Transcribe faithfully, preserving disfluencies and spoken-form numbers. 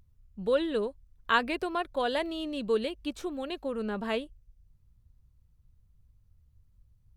বলল, আগে তোমার কলা নিইনি বলে কিছু মনে কোরো না ভাই।